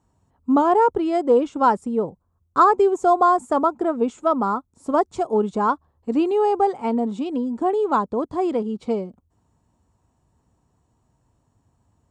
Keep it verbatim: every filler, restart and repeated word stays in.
મારા પ્રિય દેશવાસીઓ, આ દિવસોમાં સમગ્ર વિશ્વમાં સ્વચ્છ ઊર્જા, રિન્યૂએબલ એનર્જીની ઘણી વાતો થઈ રહી છે.